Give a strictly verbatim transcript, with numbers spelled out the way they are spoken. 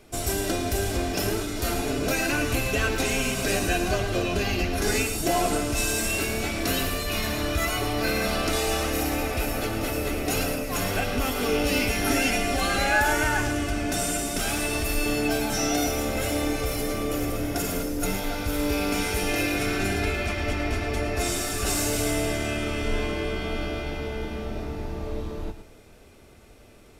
When I get down deep in that Buckalina Creek water, that Buckalina Creek water,